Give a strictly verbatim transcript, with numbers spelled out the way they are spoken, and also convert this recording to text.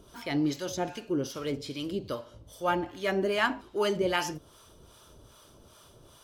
mis dos artículos sobre el chiringuito Juan y Andrea o el de las